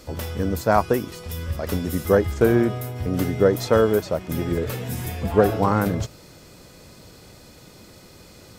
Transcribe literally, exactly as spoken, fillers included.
in the Southeast. I can give you great food, I can give you great service, I can give you great wine and